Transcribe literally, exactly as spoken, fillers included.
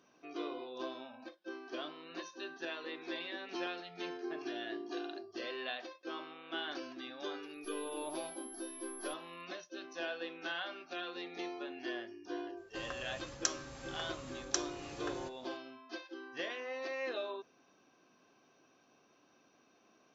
go on. Come, Mister Tallyman, tally me banana. Daylight come and me one go home. Come, Mister Tallyman, tally me banana. Daylight come and me one go home. Day